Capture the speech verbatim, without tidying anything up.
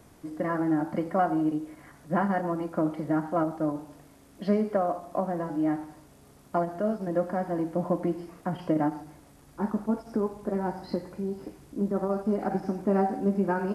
strávená pri klavíri, za harmonikou či za flautou, že je to oveľa viac. Ale to sme dokázali pochopiť až teraz. Ako podstup pre vás všetkých mi dovolte, aby som teraz medzi vami